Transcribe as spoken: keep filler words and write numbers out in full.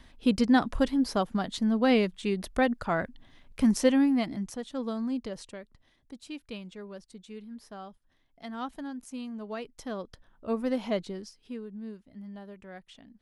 He did not put himself much in the way of Jude's bread cart, considering that in such a lonely district the chief danger was to Jude himself, and often on seeing the white tilt over the hedges he would move in another direction.